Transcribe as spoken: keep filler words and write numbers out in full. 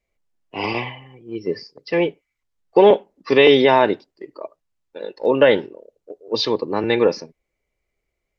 ええ、いいですね。ちなみに、このプレイヤー歴というか、えーと、オンラインのおお仕事何年ぐらいされて